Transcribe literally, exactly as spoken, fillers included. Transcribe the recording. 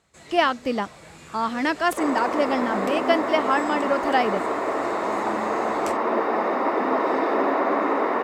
ಆಗ್ತಿಲ್ಲ. ಆ ಹಣಕಾಸಿನ್ ದಾಖಲೆಗಳ್ನ ಬೇಕಂತ್ಲೇ ಹಾಳ್ಮಾಡಿರೋ ಥರ ಇದೆ.